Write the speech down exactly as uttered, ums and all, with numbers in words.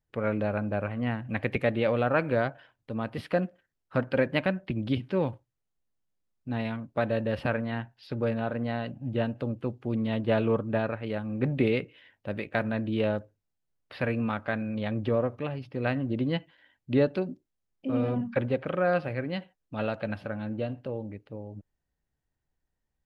peredaran darahnya. Nah, ketika dia olahraga, otomatis kan heart rate-nya kan tinggi tuh. Nah, yang pada dasarnya sebenarnya jantung tuh punya jalur darah yang gede, tapi karena dia sering makan yang jorok lah istilahnya, jadinya dia tuh iya. eh, kerja keras, akhirnya malah kena serangan jantung gitu.